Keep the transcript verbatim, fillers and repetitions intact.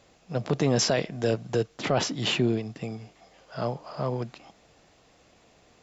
Now, putting aside the, the trust issue in thing, how, how would